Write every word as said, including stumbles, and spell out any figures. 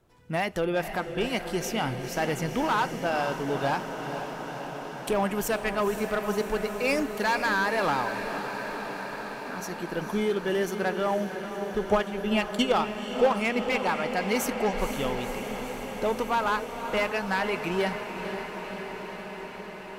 né? Então ele vai ficar bem aqui assim, ó, essa área assim, do lado da, do lugar, que é onde você vai pegar o item para você poder entrar na área lá, ó. Nossa, aqui tranquilo, beleza, dragão. Tu pode vir aqui, ó, correndo e pegar, vai estar nesse corpo aqui, ó, o item. Então tu vai lá, pega na alegria.